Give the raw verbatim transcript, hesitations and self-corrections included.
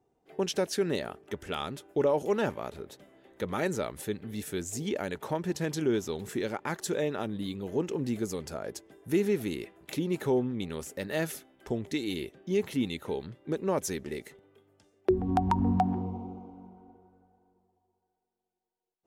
Und stationär, geplant oder auch unerwartet. Gemeinsam finden wir für Sie eine kompetente Lösung für Ihre aktuellen Anliegen rund um die Gesundheit. w w w punkt klinikum Bindestrich n f punkt d e Ihr Klinikum mit Nordseeblick.